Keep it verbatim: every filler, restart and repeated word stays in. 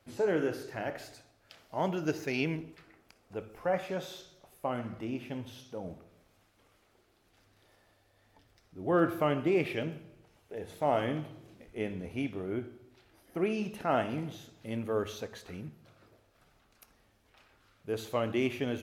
Consider this text under the theme, the precious foundation stone. The word foundation is found in the Hebrew three times in verse sixteen. This foundation is